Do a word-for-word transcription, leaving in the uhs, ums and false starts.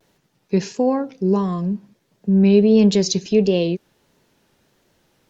Before long, maybe in just a few days,